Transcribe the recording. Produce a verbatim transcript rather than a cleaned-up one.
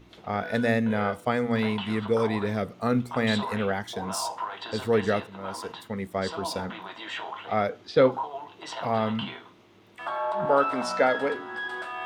Uh, and then uh, finally, the ability to have I'm unplanned sorry, all interactions our operators has are really busy dropped at the the most at moment, so I'll twenty-five percent. be with you shortly. Uh, Your so, call is held in a um, queue. Mark and Scott, what